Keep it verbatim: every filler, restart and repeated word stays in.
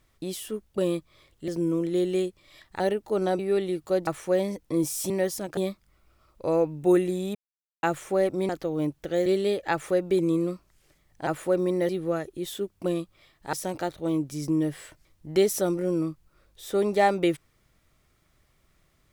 Isukpen nulele arikona biyoli ko afoué nsi neuf cent quatre-vingt-un o boli afoué mille neuf cent quatre-vingt-treize lele afoué Béninois afoué mille neuf cent d'ivoire isukpen à cent quatre-vingt-dix-neuf décembre nous sonjambe